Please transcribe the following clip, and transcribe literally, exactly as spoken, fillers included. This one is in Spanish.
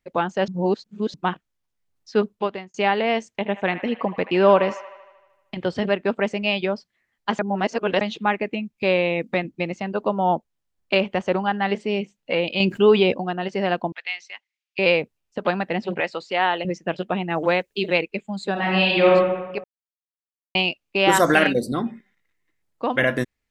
que puedan ser sus, sus, más, sus potenciales referentes y competidores. Entonces, ver qué ofrecen ellos. Hacer un mes de benchmarking que ven- viene siendo como este, hacer un análisis, eh, incluye un análisis de la competencia, que se pueden meter en sus redes sociales, visitar su página web y ver qué funcionan ellos, qué, qué Incluso hacen, hablarles, ¿no? Ver cómo. atención.